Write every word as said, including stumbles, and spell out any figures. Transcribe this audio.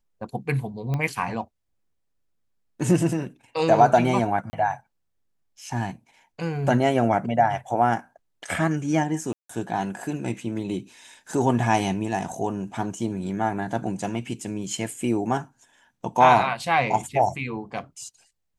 แต่ผมเป็นผมผมก็ไม่ขายหรอกเออแต่ว่าตอนเนี้ยจริงป่ะยังวัดไม่ได้ใช่เออตอนเนี้ยยังวัดไม่ได้เพราะว่าขั้นที่ยากที่สุดคือการขึ้นไปพรีเมียร์ลีกคือคนไทยอ่ะมีหลายคนทำทีมอย่างนี้มากนะถ้าผมจำไม่ผิดจะมีเชฟฟิลด์มั้งแล้วก็อ่าอ่าใช่เชออกฟอร์ดฟฟิลด์กับ